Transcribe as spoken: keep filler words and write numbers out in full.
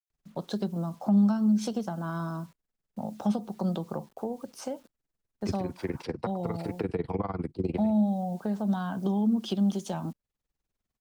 어떻게 보면 건강식이잖아. 뭐 버섯볶음도 그렇고, 그치? 그치, 그래서 그치, 그치. 딱 들었을 어, 때 되게 건강한 느낌이긴 해. 어, 그래서 막 너무 기름지지 않고